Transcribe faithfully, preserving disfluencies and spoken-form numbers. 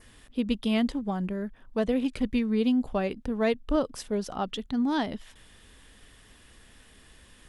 He began to wonder whether he could be reading quite the right books for his object in life.